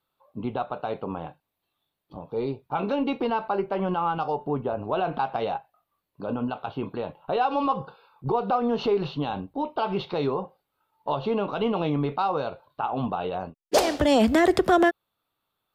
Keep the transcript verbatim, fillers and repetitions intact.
Hindi dapat tayo tumaya. Okay? Hanggang di pinapalitan yung nanganak ko po dyan, walang tataya. Ganun lang kasimple yan. Hayaan mo mag-go down yung sales niyan. Putragis kayo. O, sino, kanino ngayon may power? Taong bayan. Siyempre, narito pa mga